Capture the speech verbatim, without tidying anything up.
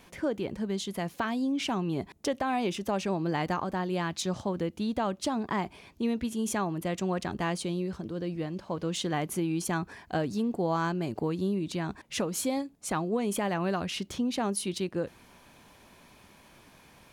特点，特别是在发音上面，这当然也是造成我们来到澳大利亚之后的第一道障碍。因为毕竟像我们在中国长大，学英语很多的源头都是来自于像呃英国啊、美国英语这样。首先想问一下两位老师，听上去这个